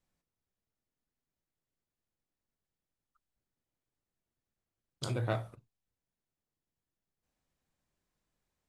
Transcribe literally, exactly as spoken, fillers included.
عندك حق.